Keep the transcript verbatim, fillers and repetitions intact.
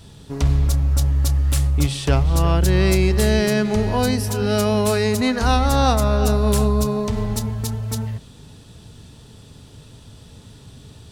Yisharei demu oislo inin alo